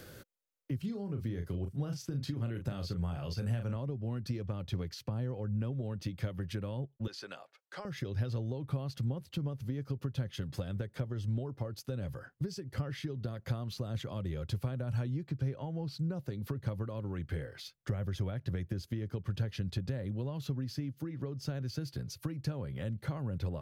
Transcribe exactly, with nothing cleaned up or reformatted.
If you own a vehicle with less than two hundred thousand miles and have an auto warranty about to expire or no warranty coverage at all, listen up. CarShield has a low-cost month-to-month vehicle protection plan that covers more parts than ever. Visit carshield.com slash audio to find out how you could pay almost nothing for covered auto repairs. Drivers who activate this vehicle protection today will also receive free roadside assistance, free towing, and car rental